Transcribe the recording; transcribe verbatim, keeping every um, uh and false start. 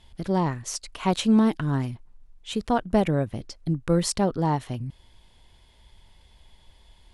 At last, catching my eye, she thought better of it and burst out laughing.